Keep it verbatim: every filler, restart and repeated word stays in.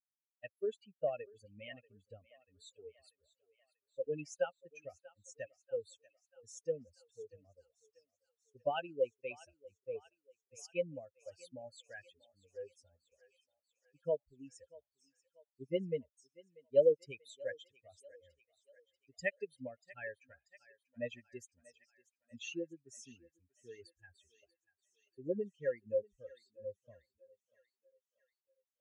At first he thought it was a mannequin dump in a store display, but when he stopped the truck and stepped closer, the stillness told him otherwise. The body lay face up and faded, the skin marked by small scratches from the roadside trash. He called police at once. Within minutes, yellow tape stretched across the area. Detectives marked tire tracks, measured distances, and shielded the scene from curious passersby. The woman carried no purse, no phone.